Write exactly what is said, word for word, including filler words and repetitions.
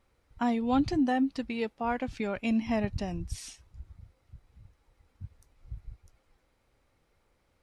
I wanted them to be a part of your inheritance.